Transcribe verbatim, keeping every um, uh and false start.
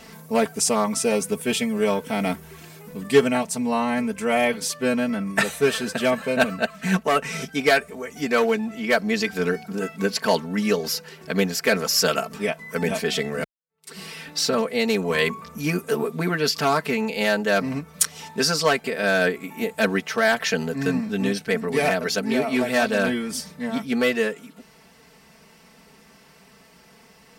like the song says, the fishing reel kind of giving out some line, the drag's spinning, and the fish is jumping. And well, you got, you know, when you got music that are that, that's called reels, I mean, it's kind of a setup. Yeah. I mean, yeah. Fishing reel. So anyway, you we were just talking, and uh, mm-hmm. this is like a, a retraction that the, mm-hmm. the newspaper would yeah. have or something. You, yeah, you like had a, news. Yeah. you made a.